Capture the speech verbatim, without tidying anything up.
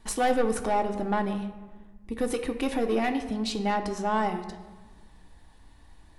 Maslova was glad of the money, because it could give her the only thing she now desired.